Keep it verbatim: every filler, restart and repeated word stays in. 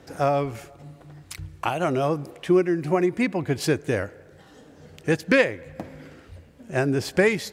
of, I don't know, two hundred twenty people could sit there. It's big. And the space